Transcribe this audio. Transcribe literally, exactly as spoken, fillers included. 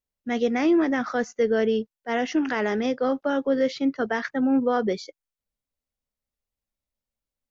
مگه نیومدن خواستگاری؟ براشون قلمه گاو بار گذاشتیم تا بختمون وا بشه.